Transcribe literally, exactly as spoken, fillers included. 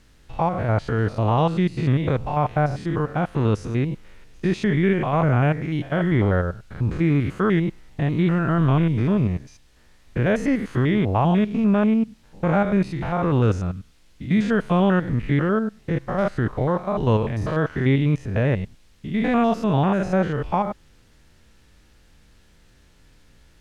Podcasters allows you to make a podcast super effortlessly, distributed automatically everywhere, completely free, and even earn money doing it. Did I say free while making money? What happens to capitalism? Use your phone or computer, hit press record, upload, and start creating today. You can also monetize your podcast.